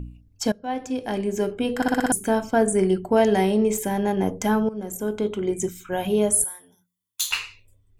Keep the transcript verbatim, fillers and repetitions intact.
Chapati alizopika Mustafa zilikuwa laini sana na tamu na sote tulizifurahia sana.